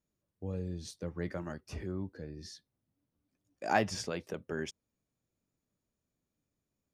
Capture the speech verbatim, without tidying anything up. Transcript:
was the ray gun Mark two 'cause I just like the burst